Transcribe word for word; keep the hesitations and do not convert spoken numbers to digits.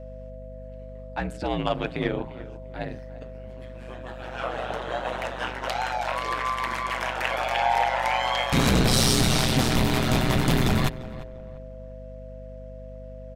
I'm still in love with you. I...